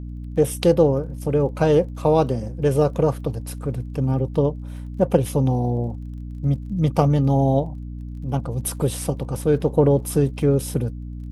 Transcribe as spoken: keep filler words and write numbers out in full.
ですけど、それをかえ革で、レザークラフトで作るってなると、やっぱりその、見、見た目のなんか美しさとかそういうところを追求する